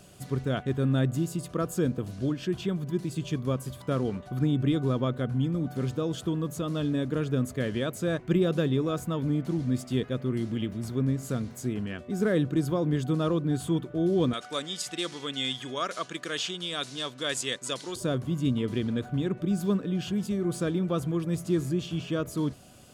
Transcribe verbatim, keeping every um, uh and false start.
Это на десять процентов больше, чем в две тысячи двадцать втором. В ноябре глава Кабмина утверждал, что национальная гражданская авиация преодолела основные трудности, которые были вызваны санкциями. Израиль призвал Международный суд ООН отклонить требования ЮАР о прекращении огня в Газе. Запрос о введении временных мер призван лишить Иерусалим возможности защищаться от